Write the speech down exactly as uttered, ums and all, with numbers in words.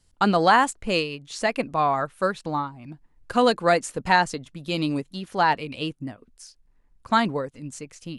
On the last page, second bar, first line, Kullak writes the passage beginning with E-flat in eighth notes, Klindworth in sixteenth.